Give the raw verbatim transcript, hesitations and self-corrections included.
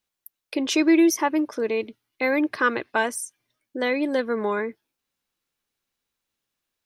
Contributors have included Erin Cometbus, Larry Livermore.